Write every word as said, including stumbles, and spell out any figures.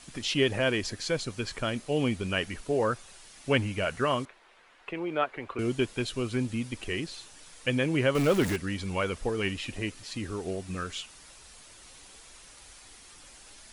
that she had had a success of this kind only the night before, when he got drunk, can we not conclude that this was indeed the case? And then we have another good reason why the poor lady should hate to see her old nurse.